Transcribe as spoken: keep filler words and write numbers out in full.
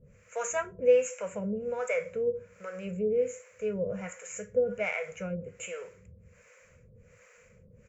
For some players performing more than two maneuvers, they will have to circle back and join the queue.